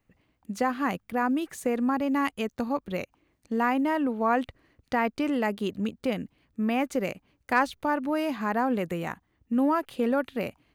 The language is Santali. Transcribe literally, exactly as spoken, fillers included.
ᱡᱟᱦᱟᱸᱭ ᱠᱨᱟᱢᱱᱤᱠ ᱥᱮᱨᱢᱟ ᱨᱮᱱᱟᱜ ᱮᱛᱚᱦᱚᱵ ᱨᱮ ᱞᱟᱤᱱᱟᱨ ᱳᱣᱟᱨᱞᱰ ᱴᱟᱭᱴᱮᱞ ᱞᱟᱹᱜᱤᱫ ᱢᱤᱫᱴᱟᱝ ᱢᱮᱪ ᱨᱮ ᱠᱟᱥᱯᱟᱨᱵᱷ ᱮ ᱦᱟᱨᱟᱣ ᱞᱮᱫᱮᱭᱟ, ᱱᱚᱣᱟ ᱠᱷᱮᱞᱚᱸᱰ ᱨᱮ